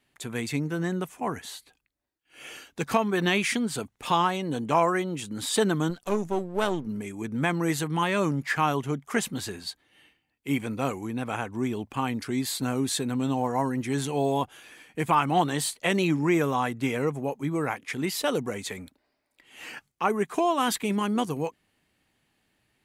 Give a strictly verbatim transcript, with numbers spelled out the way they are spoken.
activating than in the forest. The combinations of pine and orange and cinnamon overwhelmed me with memories of my own childhood Christmases, even though we never had real pine trees, snow, cinnamon or oranges, or, if I'm honest, any real idea of what we were actually celebrating. I recall asking my mother what